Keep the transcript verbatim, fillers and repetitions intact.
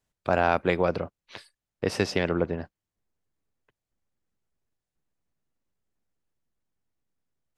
para Play cuatro. Ese sí me lo platiné.